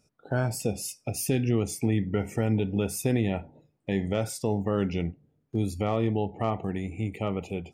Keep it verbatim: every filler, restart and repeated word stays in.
Crassus assiduously befriended Licinia, a Vestal virgin, whose valuable property he coveted.